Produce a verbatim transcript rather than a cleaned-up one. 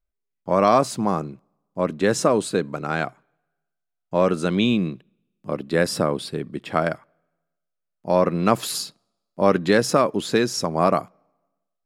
اور آسمان اور جیسا اسے بنایا، اور زمین اور جیسا اسے بچھایا، اور نفس اور جیسا اسے سنوارا،